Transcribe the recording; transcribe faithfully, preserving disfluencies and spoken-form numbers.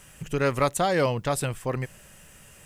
które wracają czasem w formie